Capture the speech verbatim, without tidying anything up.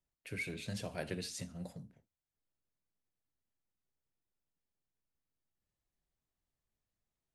就是生小孩这个事情很恐怖。